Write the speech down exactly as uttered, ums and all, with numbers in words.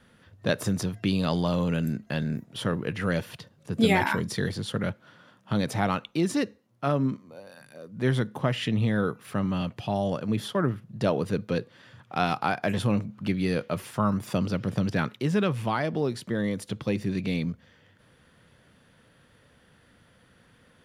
that sense of being alone and, and sort of adrift that the yeah. Metroid series has sort of hung its hat on. Is it, um, uh, there's a question here from uh, Paul, and we've sort of dealt with it, but uh, I, I just want to give you a firm thumbs up or thumbs down. Is it a viable experience to play through the game